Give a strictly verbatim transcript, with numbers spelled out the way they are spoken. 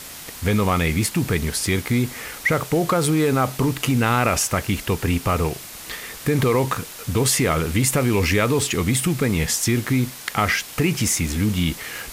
venovanej vystúpeniu z cirkvi, však poukazuje na prudký nárast takýchto prípadov. Tento rok dosiaľ vystavilo žiadosť o vystúpenie z cirkvi až tritisíc ľudí,